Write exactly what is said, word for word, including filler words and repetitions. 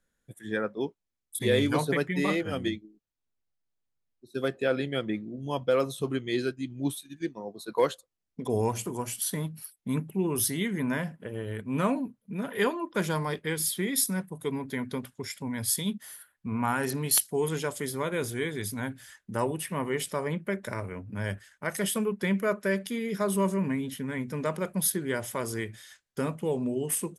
refrigerador. Sim, e aí você um vai ter, bacana. Meu amigo, você vai ter ali, meu amigo, uma bela sobremesa de mousse de limão. Você gosta? Gosto, gosto sim. Inclusive, né, é, não, não, eu nunca jamais eu fiz, né, porque eu não tenho tanto costume assim, mas minha esposa já fez várias vezes, né? Da última vez estava impecável, né? A questão do tempo é até que razoavelmente, né? Então dá para conciliar fazer tanto o almoço